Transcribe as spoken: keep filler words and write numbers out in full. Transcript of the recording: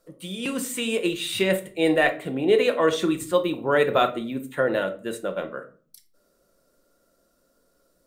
Do you see a shift in that community, or should we still be worried about the youth turnout this November?